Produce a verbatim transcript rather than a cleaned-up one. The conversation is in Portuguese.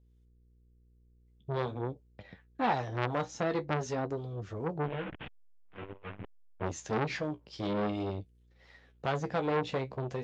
Uhum. É, é uma série baseada num jogo, né? PlayStation, que basicamente aí conta